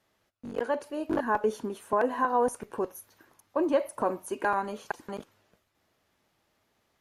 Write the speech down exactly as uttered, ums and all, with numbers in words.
Ihretwegen habe ich mich voll herausgeputzt, und jetzt kommt sie gar nicht.